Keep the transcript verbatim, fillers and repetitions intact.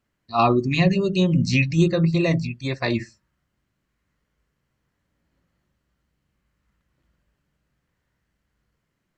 आ, तुम्हें याद है वो गेम जी टी ए का भी खेला है, जी टी ए फाइव?